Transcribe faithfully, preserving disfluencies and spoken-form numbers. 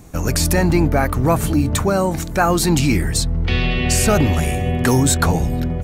extending back roughly twelve thousand years, suddenly goes cold.